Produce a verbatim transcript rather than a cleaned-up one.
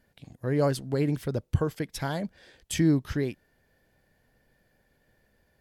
Or are you always waiting for the perfect time to create